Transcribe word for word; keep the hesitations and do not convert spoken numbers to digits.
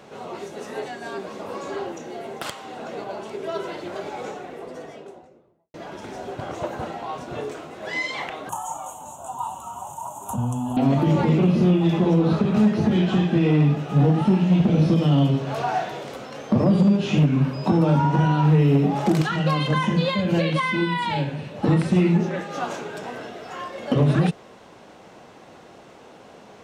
Abych poprosil někoho z technické čety nebo obslužný personál, rozlučím kolem dráhy, už na nás zasvětlené slunce, prosím, rozlučím.